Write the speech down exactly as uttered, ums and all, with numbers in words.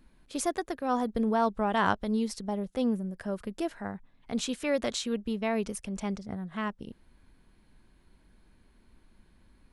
She said that the girl had been well brought up and used to better things than the Cove could give her, and she feared that she would be very discontented and unhappy.